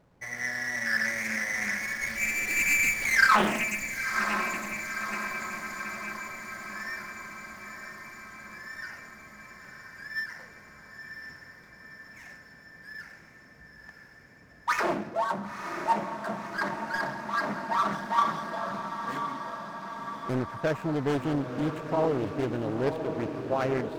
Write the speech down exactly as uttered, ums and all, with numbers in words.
In the professional division, each caller is given a list of required